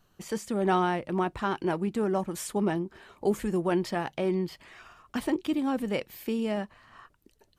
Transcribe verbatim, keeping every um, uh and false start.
sister and I and my partner, we do a lot of swimming all through the winter, and I think getting over that fear